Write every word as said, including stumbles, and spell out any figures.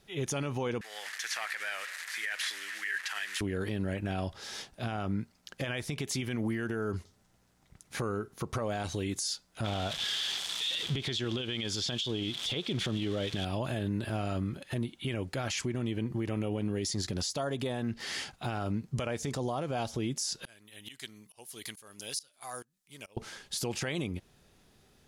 it's unavoidable to talk about the absolute weird times we are in right now. Um, and I think it's even weirder for, for pro athletes, uh, because your living is essentially taken from you right now. And, um, and, you know, gosh, we don't even, we don't know when racing is going to start again. Um, but I think a lot of athletes, and, and you can hopefully confirm this, are, you know, still training.